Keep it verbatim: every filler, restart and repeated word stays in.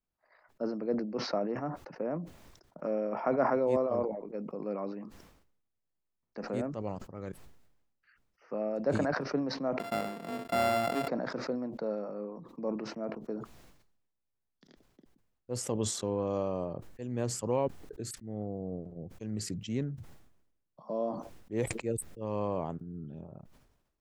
لازم بجد تبص عليها، انت فاهم. أه حاجه حاجه اكيد ولا طبعا. اروع بجد والله العظيم، انت اكيد فاهم. طبعا اتفرج عليه. فده كان اكيد. اخر فيلم سمعته. ايه كان اخر فيلم انت برضو سمعته كده؟ يا اسطى بص، هو فيلم يا اسطى رعب اسمه فيلم سجين. اه. بيحكي يا اسطى عن